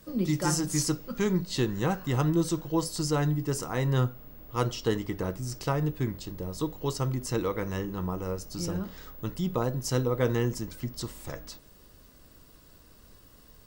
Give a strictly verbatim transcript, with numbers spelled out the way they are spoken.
Nicht die, diese, diese Pünktchen, ja, die haben nur so groß zu sein wie das eine randständige da, dieses kleine Pünktchen da. So groß haben die Zellorganellen normalerweise zu sein. Ja. Und die beiden Zellorganellen sind viel zu fett.